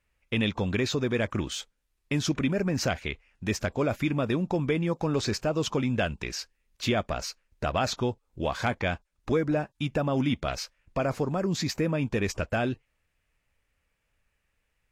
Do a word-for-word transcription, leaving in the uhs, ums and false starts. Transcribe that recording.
En el Congreso de Veracruz, en su primer mensaje, destacó la firma de un convenio con los estados colindantes, Chiapas, Tabasco, Oaxaca, Puebla y Tamaulipas, para formar un sistema interestatal